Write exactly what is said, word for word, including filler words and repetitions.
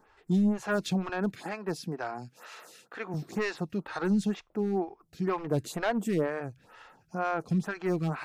인사청문회는 파행됐습니다. 그리고 국회에서 또 다른 소식도 들려옵니다. 지난주에 아, 검찰개혁안